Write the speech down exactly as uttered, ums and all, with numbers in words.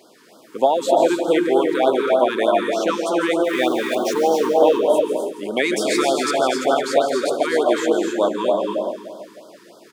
If all submitted paperwork that would provide animal sheltering, animal control, and both, the Humane Society's contracts that expire this year is level one.